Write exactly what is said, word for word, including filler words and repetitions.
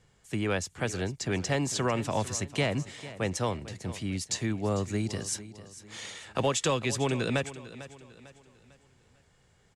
The U S president, who intends to run for office again, went on to confuse two world leaders. A watchdog is warning that the metro...